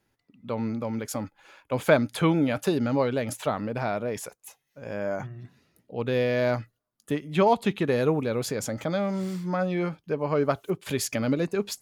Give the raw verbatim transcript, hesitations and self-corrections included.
De, de, liksom, de fem tunga teamen var ju längst fram i det här racet. Eh, mm. Och det, det, jag tycker det är roligare att se. Sen kan det, man ju, det har ju varit uppfriskande med lite upp,